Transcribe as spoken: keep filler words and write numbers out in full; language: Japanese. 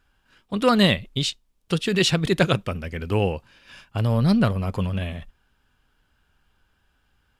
本当はね、途中で喋りたかったんだけれど、あの、なんだろうな、このね、